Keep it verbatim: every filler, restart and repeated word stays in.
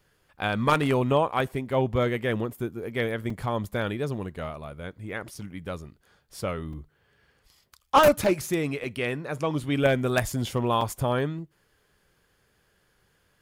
Uh, money or not, I think Goldberg, again, once the, again everything calms down, he doesn't want to go out like that. He absolutely doesn't. So I'll take seeing it again, as long as we learn the lessons from last time.